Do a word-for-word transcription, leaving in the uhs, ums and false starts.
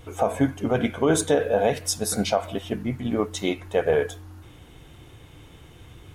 verfügt über die größte rechtswissenschaftliche Bibliothek der Welt.